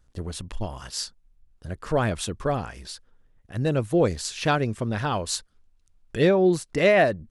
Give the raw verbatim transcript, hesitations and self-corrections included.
There was a pause, then a cry of surprise, and then a voice shouting from the house, "Bill's dead!"